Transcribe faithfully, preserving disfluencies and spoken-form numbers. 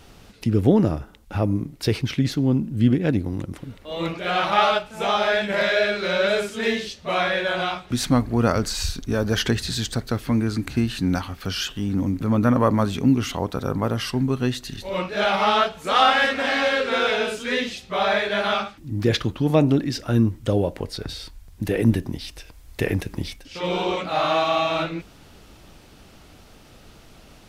Die Bewohner haben Zechenschließungen wie Beerdigungen empfunden. Und er hat sein helles Licht bei der Nacht. Bismarck wurde als ja, der schlechteste Stadtteil von Gelsenkirchen nachher verschrien. Und wenn man dann aber mal sich umgeschaut hat, dann war das schon berechtigt. Und er hat sein helles Licht bei der Nacht. Der Strukturwandel ist ein Dauerprozess. Der endet nicht. Der endet nicht. Schon an.